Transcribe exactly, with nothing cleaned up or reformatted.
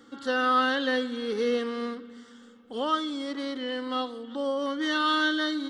عليهم غير المغضوب عليهم